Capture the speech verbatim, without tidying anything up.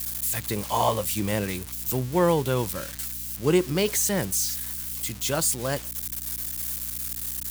affecting all of humanity the world over, would it make sense to just let